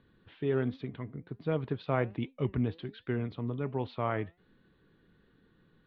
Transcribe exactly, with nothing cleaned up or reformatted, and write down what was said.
fear instinct on the conservative side, the openness to experience on the liberal side.